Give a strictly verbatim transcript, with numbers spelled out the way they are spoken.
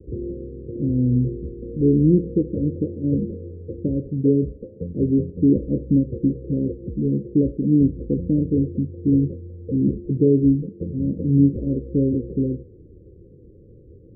and the music also add such build as you see automatically type the selected news. For example, you can see the Adobe uh, news article is selected.